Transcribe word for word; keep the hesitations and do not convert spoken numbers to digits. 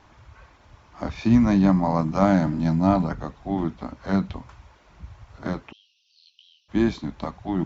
Афина, я молодая, мне надо какую-то эту, эту песню такую